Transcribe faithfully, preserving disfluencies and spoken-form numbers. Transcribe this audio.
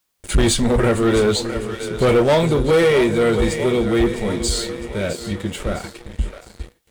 trees, whatever it is. But along the way, there are these little waypoints that you can track.